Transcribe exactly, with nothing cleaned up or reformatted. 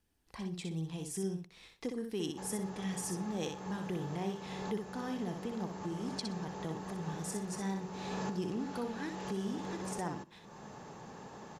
Thanh truyền hình Hải Dương. Thưa quý vị, dân ca xứ Nghệ bao đời nay được coi là viên ngọc quý trong hoạt động văn hóa dân gian. Những câu hát ví, hát dặm